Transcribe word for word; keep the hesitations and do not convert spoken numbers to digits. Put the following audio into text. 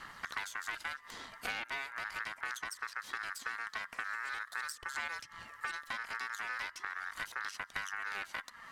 Personen, die